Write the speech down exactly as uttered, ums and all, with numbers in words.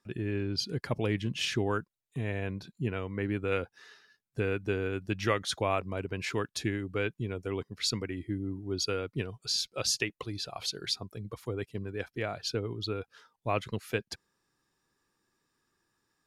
is a couple agents short, and, you know, maybe the the the the drug squad might have been short too, but, you know, they're looking for somebody who was a, you know, a, a state police officer or something before they came to the F B I. So it was a logical fit.